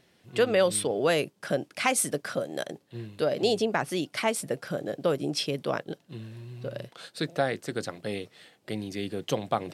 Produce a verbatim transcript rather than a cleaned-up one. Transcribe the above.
就没有所谓可开始的可能，嗯，对，你已经把自己开始的可能都已经切断了，嗯，对。所以在这个长辈给你这一个重磅